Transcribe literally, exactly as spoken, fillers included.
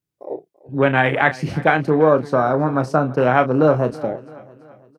when I actually got into world. So I want my son to have a little head start.